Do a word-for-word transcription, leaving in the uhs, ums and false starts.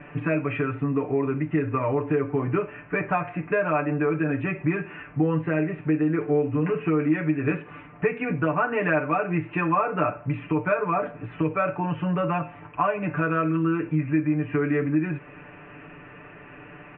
bilimsel başarısını da orada bir kez daha ortaya koydu ve taksitler halinde ödenecek bir bonservis bedeli olduğunu söyleyebiliriz. Peki daha neler var? Visca var da bir stoper var. Stoper konusunda da aynı kararlılığı izlediğini söyleyebiliriz.